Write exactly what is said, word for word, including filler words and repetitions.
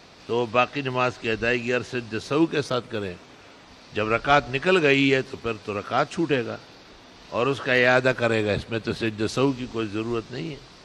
तो बाकी नमाज की अदायगी और सजदे सहू के साथ करें। जब रकात निकल गई है तो फिर तो रकात छूटेगा और उसका इआदा करेगा, इसमें तो सजदे सहू की कोई ज़रूरत नहीं है।